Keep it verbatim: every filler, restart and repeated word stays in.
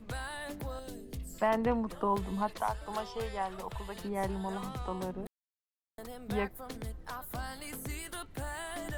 Ben de mutlu oldum. Hatta aklıma şey geldi, okuldaki yerli malı haftaları. Yak